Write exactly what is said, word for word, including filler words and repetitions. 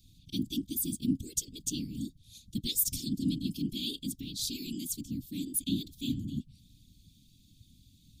and think this is important material, the best compliment you can pay is by sharing this with your friends and family.